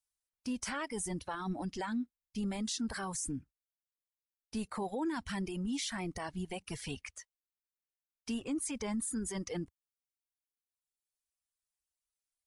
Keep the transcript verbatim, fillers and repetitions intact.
Die Tage sind warm und lang, die Menschen draußen. Die Corona-Pandemie scheint da wie weggefegt. Die Inzidenzen sind in